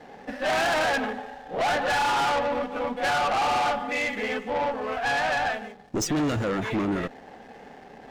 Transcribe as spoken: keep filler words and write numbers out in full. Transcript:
ودعوتك ربي بقرآن. بسم الله الرحمن الرحيم.